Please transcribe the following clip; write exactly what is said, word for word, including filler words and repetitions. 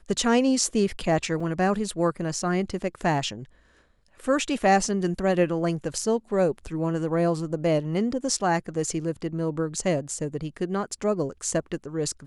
The Chinese thief-catcher went about his work in a scientific fashion. First he fastened and threaded a length of silk rope through one of the rails of the bed, and into the slack of this he lifted Milburgh's head, so that he could not struggle except at the risk